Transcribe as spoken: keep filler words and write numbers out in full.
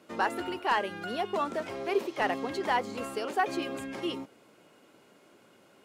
Basta clicar em Minha Conta, verificar a quantidade de selos ativos e